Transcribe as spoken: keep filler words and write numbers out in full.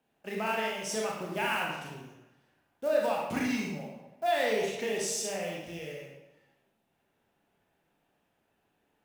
arrivare insieme con gli altri. Dove va primo? Ehi, che sei te?